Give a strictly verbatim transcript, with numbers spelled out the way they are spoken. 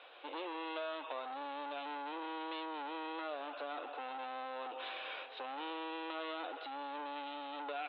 إلا قليلا مما تأكلون ثم يأتي من